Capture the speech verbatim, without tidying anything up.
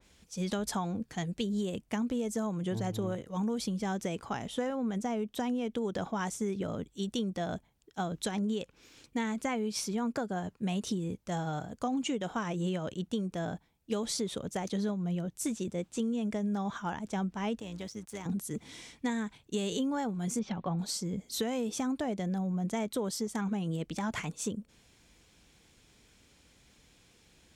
其实都从可能毕业刚毕业之后我们就在做网络行销这一块，所以我们在于专业度的话是有一定的呃专业，那在于使用各个媒体的工具的话也有一定的优势所在，就是我们有自己的经验跟 know how 啦，讲白一点就是这样子。那也因为我们是小公司，所以相对的呢，我们在做事上面也比较弹性。